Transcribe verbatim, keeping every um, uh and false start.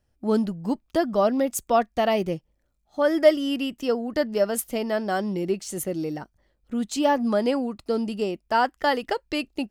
ಒಂದ್ ಗುಪ್ತ government spot ತರ ಇದೆ! ಹೊಲ್ದಲ್ ಈ ರೀತಿಯ ಊಟದ್ ವ್ಯವಸ್ಥೆನ ನಾನ್ ನಿರೀಕ್ಷಿಸಿರ್ಲಿಲ್ಲ. ರುಚಿಯಾದ್ ಮನೆ ಊಟ್ದೊಂದಿಗೆ ತಾತ್ಕಾಲಿಕ ಪಿಕ್ನಿಕ್!